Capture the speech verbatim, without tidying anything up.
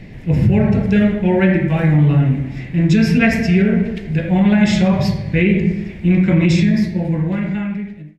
A fourth of them already buy online, and just last year, the online shops paid in commissions over one hundred